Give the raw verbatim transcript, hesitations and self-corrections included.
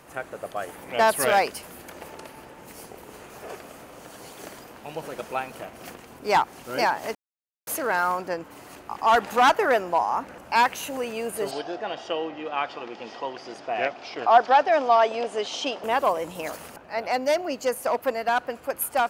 protect the bike. That's, That's right. right. Almost like a blanket. Yeah, right? yeah. It sticks around, and our brother-in-law actually uses... So we're just going to show you, actually, we can close this back. Yep, sure. Our brother-in-law uses sheet metal in here. And, and then we just open it up and put stuff